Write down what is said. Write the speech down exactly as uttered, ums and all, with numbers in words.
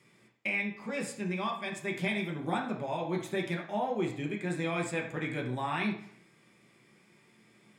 And Chris, in the offense, they can't even run the ball, which they can always do because they always have pretty good line.